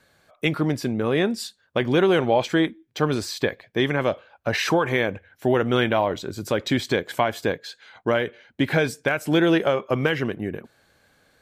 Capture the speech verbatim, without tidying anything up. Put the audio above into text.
increments in millions. Like literally on Wall Street, term is a stick. They even have a, a shorthand for what a million dollars is. It's like two sticks, five sticks, right? Because that's literally a, a measurement unit.